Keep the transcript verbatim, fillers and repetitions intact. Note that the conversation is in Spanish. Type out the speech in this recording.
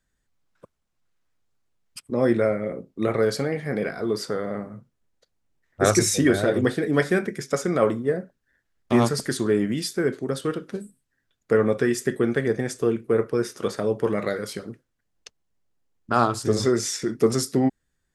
No, y la, la radiación en general, o sea, es Nada que sí, o sea, superar. imagina- imagínate que estás en la orilla, Ajá. piensas que sobreviviste de pura suerte, pero no te diste cuenta que ya tienes todo el cuerpo destrozado por la radiación. Nada, sí. Entonces, entonces tú